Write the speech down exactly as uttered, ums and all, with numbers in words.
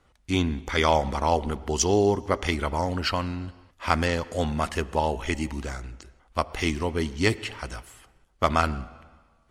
این پیامبران بزرگ و پیروانشان همه امت واحدی بودند و پیرو یک هدف، و من